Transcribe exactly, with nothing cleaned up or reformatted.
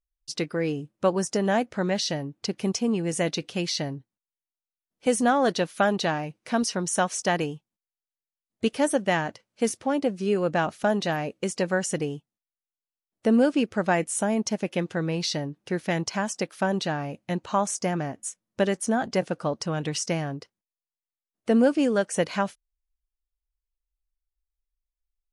degree but was denied permission to continue his education. His knowledge of fungi comes from self-study. Because of that, his point of view about fungi is diversity. The movie provides scientific information through Fantastic Fungi and Paul Stamets, but it's not difficult to understand. The movie looks at how